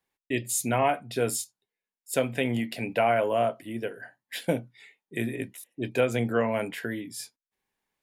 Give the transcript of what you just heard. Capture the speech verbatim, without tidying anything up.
it's not just something you can dial up either. It it it doesn't grow on trees.